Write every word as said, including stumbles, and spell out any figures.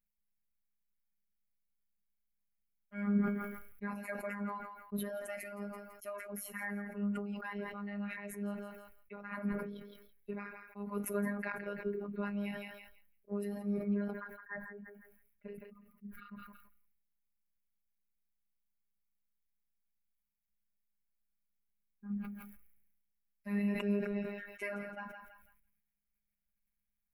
嗯，要太过程中，我觉得在这教授其他人不注意感也锻炼了孩子的表达能力，对吧？包括责任感的锻炼。我觉得你你们的办法还是可以更好。嗯，对对对对，这样子的。